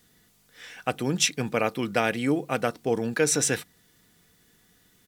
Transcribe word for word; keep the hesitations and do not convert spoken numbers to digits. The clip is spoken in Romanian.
Atunci împăratul Dariu a dat poruncă să se